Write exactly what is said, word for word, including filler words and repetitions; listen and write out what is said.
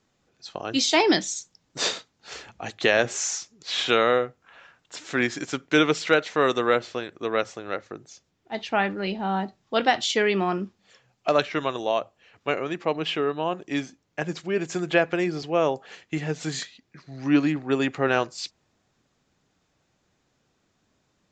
It's fine. He's Seamus. I guess. Sure. It's pretty. It's a bit of a stretch for the wrestling the wrestling reference. I tried really hard. What about Shurimon? I like Shurimon a lot. My only problem with Shurimon is, and it's weird, it's in the Japanese as well, he has this really, really pronounced